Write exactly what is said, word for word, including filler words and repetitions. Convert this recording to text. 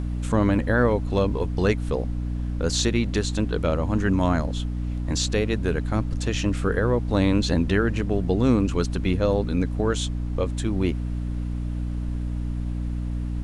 from an Aero Club of Blakeville, a city distant about one hundred miles, and stated that a competition for aeroplanes and dirigible balloons was to be held in the course of two weeks.